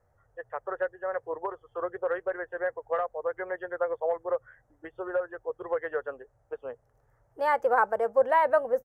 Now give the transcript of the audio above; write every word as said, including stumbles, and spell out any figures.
जे छात्र छात्री जो पूर्व सुरक्षित रही पारे से कड़ा पदक्षेप नहीं सम्बलपुर विश्वविद्यालय जे कर्तृपक्ष अच्छा निहाती भाव में बुर्ला एवं